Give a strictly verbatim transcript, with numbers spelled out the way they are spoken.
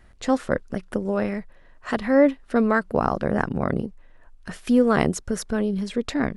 Chelford, like the lawyer, had heard from Mark Wilder that morning, a few lines postponing his return.